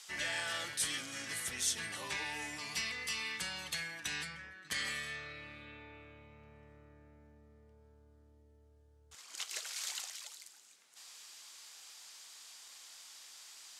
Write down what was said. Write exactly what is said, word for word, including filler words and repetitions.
down to the fishing hole.